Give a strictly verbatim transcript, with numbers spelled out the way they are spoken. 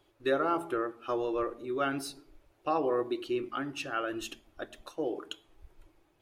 Thereafter, however, Yuan's power became unchallenged at court.